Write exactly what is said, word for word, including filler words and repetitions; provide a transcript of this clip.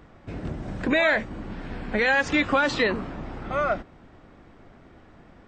Come here. I gotta ask you a question. Huh?